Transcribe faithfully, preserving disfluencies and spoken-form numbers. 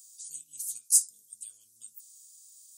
completely flexible and they're on month.